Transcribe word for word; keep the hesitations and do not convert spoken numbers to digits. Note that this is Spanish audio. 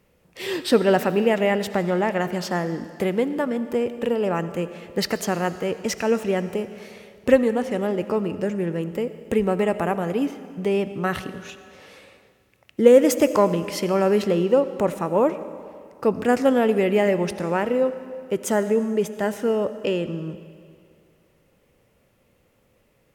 Sobre la familia real española, gracias al tremendamente relevante, descacharrante, escalofriante Premio Nacional de Cómic dos mil veinte, Primavera para Madrid, de Magius. Leed este cómic, si no lo habéis leído, por favor, compradlo en la librería de vuestro barrio, echadle un vistazo en